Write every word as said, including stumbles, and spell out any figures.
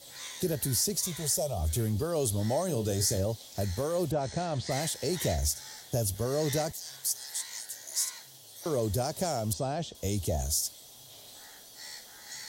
Get up to sixty percent off during Burrow's Memorial Day sale at burrow.com slash ACAST. That's burrow.com burrow.com slash ACAST.